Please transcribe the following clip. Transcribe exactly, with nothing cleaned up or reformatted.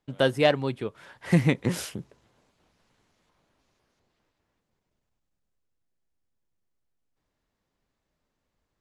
fantasear mucho.